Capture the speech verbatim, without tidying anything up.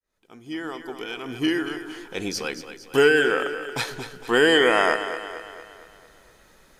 I'm here, Uncle Ben, I'm here. And he's like, Peter, Peter.